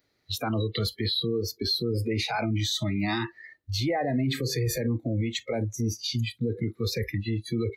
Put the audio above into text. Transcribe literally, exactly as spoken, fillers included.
está nas outras pessoas, as pessoas deixaram de sonhar. Diariamente você recebe um convite para desistir de tudo aquilo que você acredita, de tudo aquilo